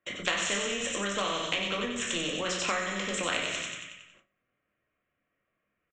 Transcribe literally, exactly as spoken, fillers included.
Vasily's resolve and Godinsky was part of his life.